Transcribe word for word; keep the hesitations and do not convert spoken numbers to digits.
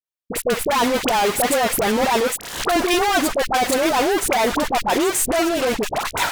Este año que ahorita Sebastián Morales continúa sus preparaciones en la búsqueda del Copa París dos mil veinticuatro.